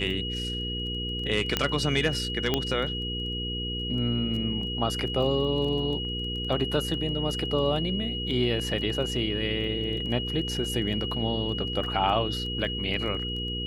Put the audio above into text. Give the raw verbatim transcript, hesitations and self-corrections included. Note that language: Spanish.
Eh, ¿qué otra cosa miras? ¿Qué te gusta ver? Mm, más que todo, ahorita estoy viendo más que todo anime y de series así de Netflix estoy viendo como Doctor House, Black Mirror.